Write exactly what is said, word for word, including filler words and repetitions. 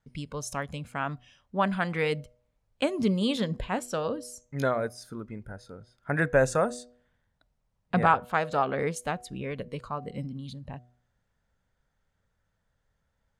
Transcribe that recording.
People starting from one hundred Indonesian pesos. No, it's Philippine pesos. one hundred pesos? About yeah. five dollars. That's weird that they called it Indonesian peso.